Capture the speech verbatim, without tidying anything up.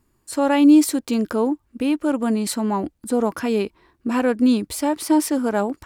सरायनि शूटिंखौ बे फोरबोनि समाव जर'खायै भारतनि फिसा फिसा सोहोराव